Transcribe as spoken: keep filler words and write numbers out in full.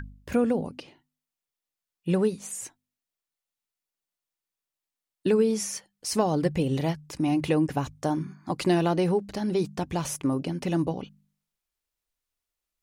Prolog. Louise. Louise svalde pillret med en klunk vatten och knölade ihop den vita plastmuggen till en boll.